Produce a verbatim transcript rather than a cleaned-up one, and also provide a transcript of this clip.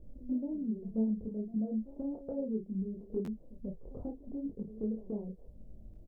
Remember then to make men fair always in these things, lest precedent is full of life.